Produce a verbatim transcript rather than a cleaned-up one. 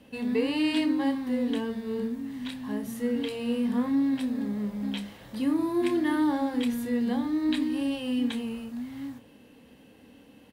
बेमतलब हंस ले हम, क्यों ना इस लम्हे